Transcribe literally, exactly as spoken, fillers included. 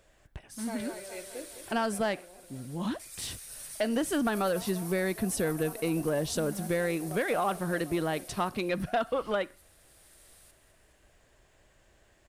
piss. And I was like, what? And this is my mother. She's very conservative English, so it's very, very odd for her to be like talking about like